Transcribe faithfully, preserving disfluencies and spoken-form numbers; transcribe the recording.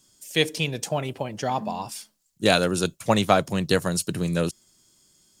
fifteen to twenty point drop off. Yeah, there was a twenty-five point difference between those.